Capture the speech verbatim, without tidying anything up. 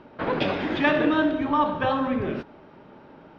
Gentlemen, you are bell ringers.